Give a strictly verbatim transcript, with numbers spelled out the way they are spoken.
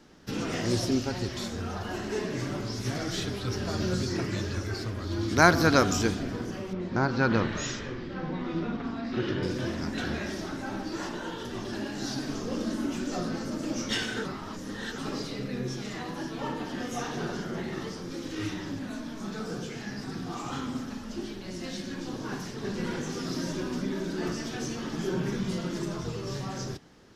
Sympatyczny. Ja już się przestałem kobietami interesować. Bardzo dobrze. Bardzo dobrze. Poczekaj, zobaczę.